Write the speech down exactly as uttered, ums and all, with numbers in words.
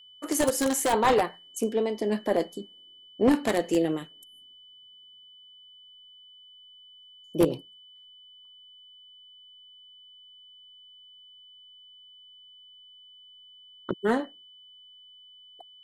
porque esa persona sea mala, simplemente no es para ti. No es para ti nomás. Dime. ¿Ah?